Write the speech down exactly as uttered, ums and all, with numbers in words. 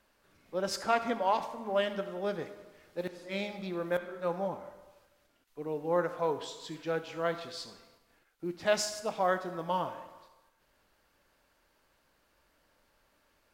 Let us cut him off from the land of the living, that his name be remembered no more. But, O Lord of hosts, who judge righteously, who tests the heart and the mind,